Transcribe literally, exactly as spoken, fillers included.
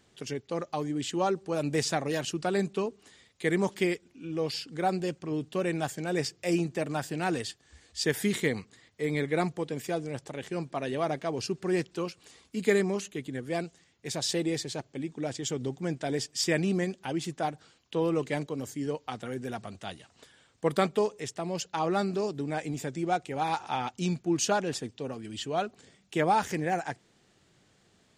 nuestro sector audiovisual puedan desarrollar su talento. Queremos que los grandes productores nacionales e internacionales se fijen en el gran potencial de nuestra región para llevar a cabo sus proyectos y queremos que quienes vean esas series, esas películas y esos documentales se animen a visitar todo lo que han conocido a través de la pantalla. Por tanto, estamos hablando de una iniciativa que va a impulsar el sector audiovisual, que va a generar